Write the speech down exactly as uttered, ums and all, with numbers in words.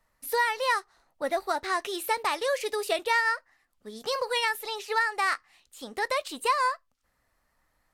苏二六，我的火炮可以三百六十度旋转哦，我一定不会让司令失望的，请多多指教哦。